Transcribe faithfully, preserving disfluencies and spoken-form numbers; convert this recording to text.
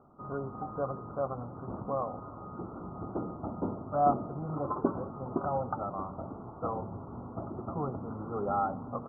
three, two seventy-seven, and three twelve. Well, but you didn't get the, the Cohen cut on it, so the cooling's going to be really odd. Okay.